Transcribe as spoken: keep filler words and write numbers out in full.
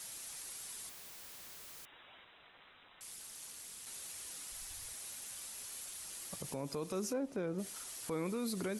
Com toda certeza. Foi um dos grandes